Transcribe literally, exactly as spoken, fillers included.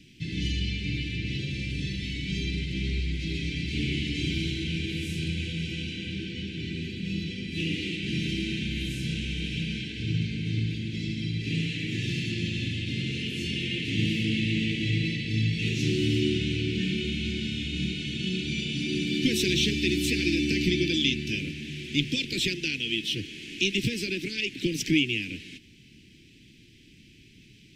Queste le scelte iniziali del tecnico dell'Inter. In porta c'è Andanovic, in difesa De Vrij con Skriniar.